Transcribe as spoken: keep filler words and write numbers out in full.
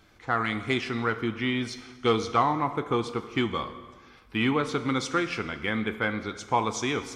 carrying Haitian refugees goes down off the coast of Cuba. The U S administration again defends its policy of